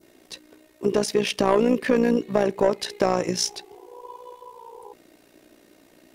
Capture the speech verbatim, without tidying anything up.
und dass wir staunen können, weil Gott da ist.